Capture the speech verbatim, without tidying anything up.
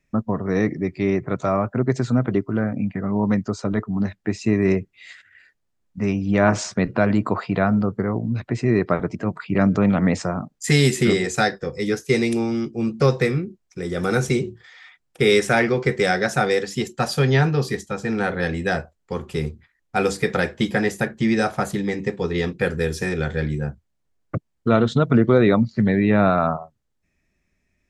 Me acordé de que trataba, creo que esta es una película en que en algún momento sale como una especie de, de jazz metálico girando, creo, una especie de aparatito girando en la mesa. Sí, sí, Creo, exacto. Ellos tienen un, un tótem, le llaman así, que es algo que te haga saber si estás soñando o si estás en la realidad, porque a los que practican esta actividad fácilmente podrían perderse de la realidad. claro, es una película, digamos, que media.